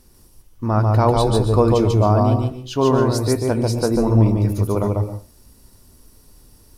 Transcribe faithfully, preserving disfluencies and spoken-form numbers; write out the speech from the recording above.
Ma a causa del codice Urbani solo una ristretta lista di monumenti è fotografata.